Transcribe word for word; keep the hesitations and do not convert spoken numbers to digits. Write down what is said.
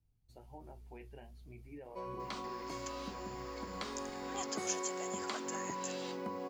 Sajona fue transmitida oralmente. Мне тоже тебя не хватает.